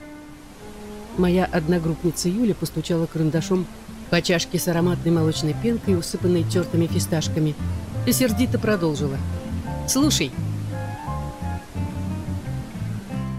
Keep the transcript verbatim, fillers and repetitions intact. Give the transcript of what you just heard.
Моя одногруппница Юля постучала карандашом по чашке с ароматной молочной пенкой, усыпанной тертыми фисташками, и сердито продолжила. «Слушай».